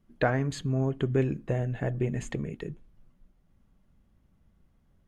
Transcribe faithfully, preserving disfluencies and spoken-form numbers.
times more to build than had been estimated.